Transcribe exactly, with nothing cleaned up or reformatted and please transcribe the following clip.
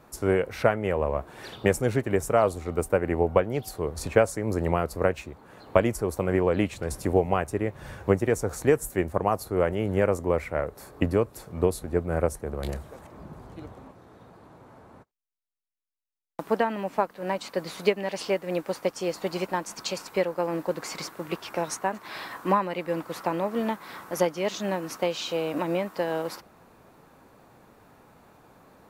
Шамелова. Местные жители сразу же доставили его в больницу, сейчас им занимаются врачи. Полиция установила личность его матери. В интересах следствия информацию о ней не разглашают. Идет досудебное расследование. По данному факту начато досудебное расследование по статье сто девятнадцать, части первой Уголовного кодекса Республики Казахстан. Мама ребенка установлена, задержана в настоящий момент.